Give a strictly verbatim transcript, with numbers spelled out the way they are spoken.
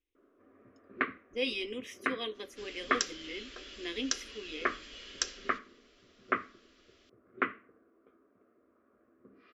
Dayen ur tettuɣaleḍ ad twaliḍ adellel neɣ imsefuyal.